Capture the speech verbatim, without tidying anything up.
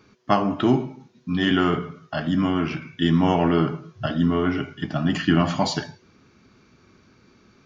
Paroutot, né le à Limoges et mort le à Limoges, est un écrivain français.